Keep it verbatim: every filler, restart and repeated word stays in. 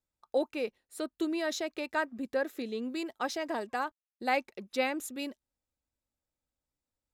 okay so तुमी अशें केकांत भितर फिलींग बीन अशें घालता लायक जॅम्स बीन